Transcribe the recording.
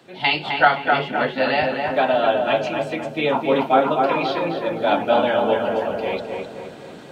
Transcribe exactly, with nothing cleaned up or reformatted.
Hank's Crop Station, where's that at? We've got a nineteen sixty and forty-five location, and we've got Bel Air and Lawrence location.